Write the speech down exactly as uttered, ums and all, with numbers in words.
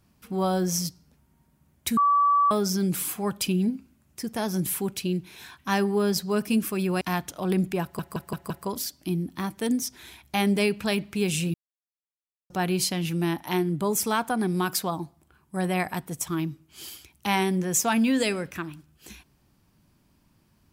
was two thousand fourteen. twenty fourteen, I was working for U A at Olympiacos in Athens, and they played P S G, Paris Saint-Germain, and both Zlatan and Maxwell were there at the time. And uh, so I knew they were coming.